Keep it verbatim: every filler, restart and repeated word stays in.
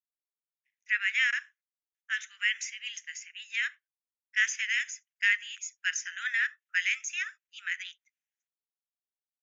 Treballà als governs civils de Sevilla, Càceres, Cadis, Barcelona, València i Madrid.